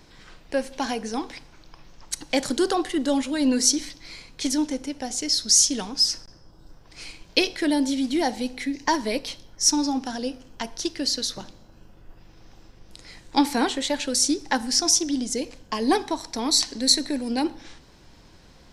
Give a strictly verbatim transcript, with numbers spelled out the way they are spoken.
peuvent par exemple être d'autant plus dangereux et nocifs qu'ils ont été passés sous silence et que l'individu a vécu avec, sans en parler à qui que ce soit. Enfin, je cherche aussi à vous sensibiliser à l'importance de ce que l'on nomme